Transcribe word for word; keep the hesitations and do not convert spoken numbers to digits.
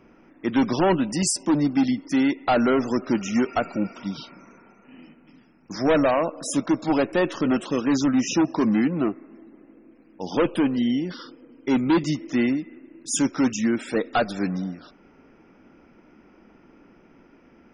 et de grande disponibilité à l'œuvre que Dieu accomplit. Voilà ce que pourrait être notre résolution commune, retenir et méditer ce que Dieu fait advenir.